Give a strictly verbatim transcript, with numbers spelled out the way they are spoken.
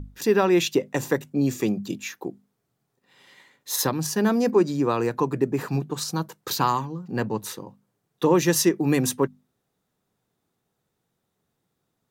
Přidal ještě efektní fintičku. Sam se na mě podíval, jako kdybych mu to snad přál, nebo co. To, že si umím spočítat.